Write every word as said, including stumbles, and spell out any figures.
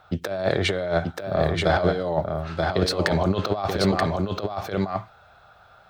Víte, že, víte, že Behavio je celkem hodnotová firma, celkem hodnotová firma.